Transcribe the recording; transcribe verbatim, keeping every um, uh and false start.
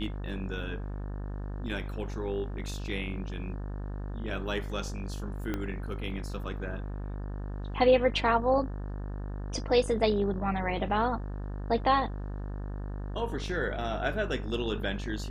and the, you know, like cultural exchange and yeah, life lessons from food and cooking and stuff like that. Have you ever traveled to places that you would want to write about like that? Oh, for sure. Uh, I've had like little adventures